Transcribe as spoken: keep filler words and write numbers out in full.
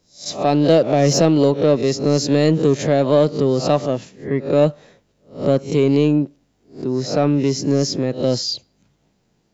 funded by some local businessmen to travel to South Africa pertaining to some business matters.